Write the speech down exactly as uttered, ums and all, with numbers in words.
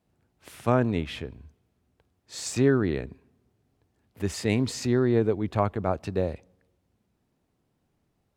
Phoenician, Syrian, the same Syria that we talk about today.